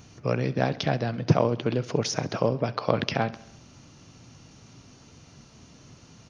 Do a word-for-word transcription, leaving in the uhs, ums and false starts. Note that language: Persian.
باره درک عدم تعادل فرصت‌ها و کارکرد.